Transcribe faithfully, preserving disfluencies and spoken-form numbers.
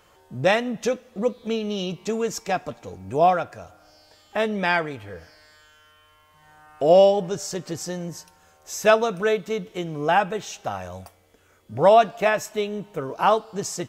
then took Rukmini to his capital, Dwaraka, and married her. All the citizens celebrated in lavish style, broadcasting throughout the city